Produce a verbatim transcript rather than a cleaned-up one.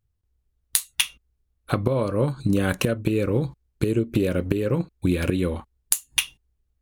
Aboro nyar ki abiro bedo pyera abiro wi aryo.